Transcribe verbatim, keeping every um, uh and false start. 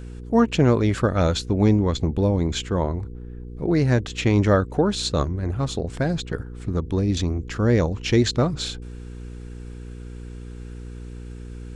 Fortunately for us, the wind wasn't blowing strong, but we had to change our course some and hustle faster, for the blazing trail chased us.